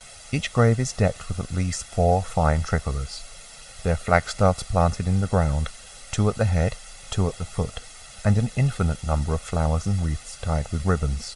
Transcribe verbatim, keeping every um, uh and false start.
Each grave is decked with at least four fine tricolors. There are flagstaffs planted in the ground, two at the head, two at the foot, and an infinite number of flowers and wreaths tied with ribbons.